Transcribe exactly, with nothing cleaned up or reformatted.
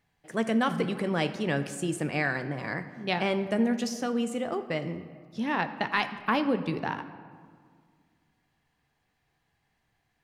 like enough that you can like, you know, see some air in there. Yeah. And then they're just so easy to open. Yeah, I, I would do that.